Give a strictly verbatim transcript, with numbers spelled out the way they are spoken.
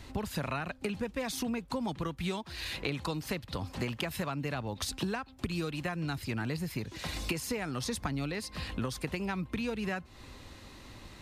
Por cerrar, el P P asume como propio el concepto del que hace bandera Vox, la prioridad nacional, es decir, que sean los españoles los que tengan prioridad